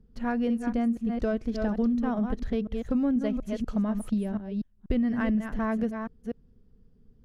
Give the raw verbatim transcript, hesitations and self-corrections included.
Tageinzidenz liegt deutlich darunter und beträgt fünfundsechzig Komma vier. Binnen eines Tages